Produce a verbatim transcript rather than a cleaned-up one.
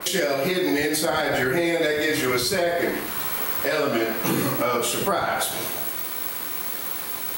shell hidden inside your hand. That gives you a second element of surprise.